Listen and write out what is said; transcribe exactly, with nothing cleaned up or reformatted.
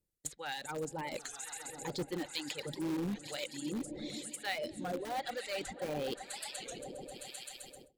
this word. I was like, I just didn't think it would mean what it means. So my word of the day today